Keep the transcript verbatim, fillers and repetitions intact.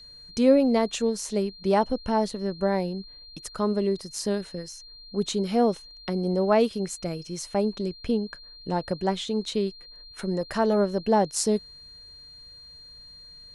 During natural sleep, the upper part of the brain, its convoluted surface, which in health and in the waking state is faintly pink, like a blushing cheek, from the color of the blood circulating